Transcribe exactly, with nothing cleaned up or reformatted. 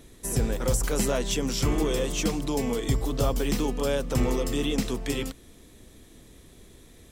Рассказать, чем живу и о чем думаю, и куда бреду по этому лабиринту переп...